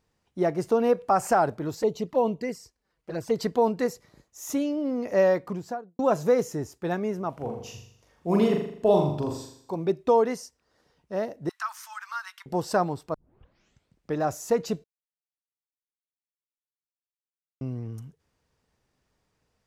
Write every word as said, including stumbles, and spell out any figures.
E a questão é passar pelos sete pontes, pelas sete pontes, sem eh, cruzar duas vezes pela mesma ponte. Unir pontos com vetores eh, de tal forma de que possamos passar pelas sete